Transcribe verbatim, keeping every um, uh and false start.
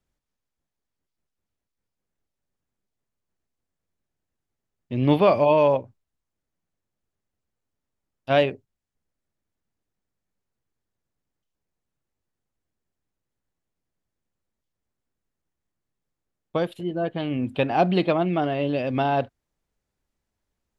النوفا، اه. ايوه. خمسة تي ده كان كان قبل كمان ما ما